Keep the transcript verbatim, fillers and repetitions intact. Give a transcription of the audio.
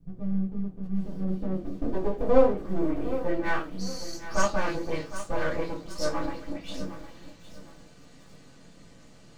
The community, they're not just advocates that are able to serve on that commission.